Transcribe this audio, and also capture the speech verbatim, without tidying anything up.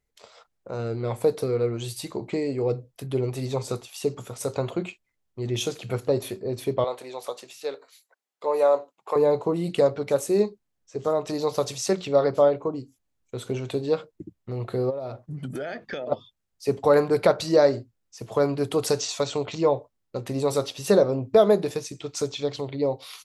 Euh, mais en fait, euh, la logistique, ok, il y aura peut-être de l'intelligence artificielle pour faire certains trucs, mais il y a des choses qui peuvent pas être fait, être fait par l'intelligence artificielle. Quand il y a un, quand il y a un colis qui est un peu cassé, c'est pas l'intelligence artificielle qui va réparer le colis. Tu vois ce que je veux te dire? Donc euh, voilà. D'accord. Ces problèmes de K P I, ces problèmes de taux de satisfaction client. L'intelligence artificielle, elle va nous permettre de faire ces taux de satisfaction client.